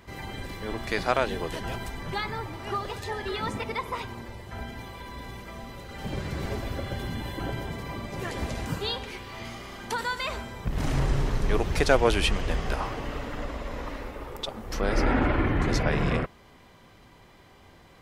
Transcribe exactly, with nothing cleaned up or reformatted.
이렇게 사라지거든요. 이렇게 잡아주시면 됩니다. 점프해서 그 사이에